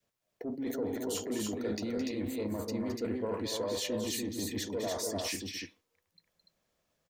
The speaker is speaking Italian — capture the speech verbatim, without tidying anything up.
Pubblica opuscoli educativi e informativi per i propri soci e gli istituti scolastici.